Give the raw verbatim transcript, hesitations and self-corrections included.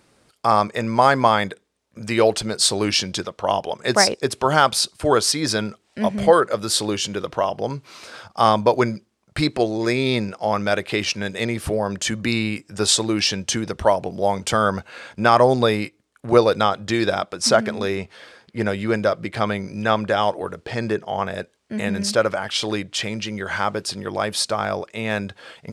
um, in my mind, the ultimate solution to the problem. It's right. it's perhaps for a season mm-hmm. a part of the solution to the problem, um, but when people lean on medication in any form to be the solution to the problem long term, not only will it not do that, but secondly, mm-hmm. you know, you end up becoming numbed out or dependent on it. Mm-hmm. And instead of actually changing your habits and your lifestyle and